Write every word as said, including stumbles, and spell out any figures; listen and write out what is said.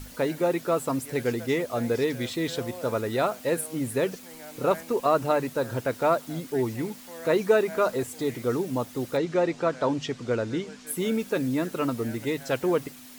ಕೈಗಾರಿಕಾ ಸಂಸ್ಥೆಗಳಿಗೆ ಅಂದರೆ ವಿಶೇಷ ವಿತ್ತ ವಲಯ ಎಸ್ಇಝೆಡ್, ರಫ್ತು ಆಧಾರಿತ ಘಟಕ ಇಒಯು, ಕೈಗಾರಿಕಾ ಎಸ್ಟೇಟ್ಗಳು ಮತ್ತು ಕೈಗಾರಿಕಾ ಟೌನ್ಶಿಪ್ಗಳಲ್ಲಿ ಸೀಮಿತ ನಿಯಂತ್ರಣದೊಂದಿಗೆ ಚಟುವಟಿ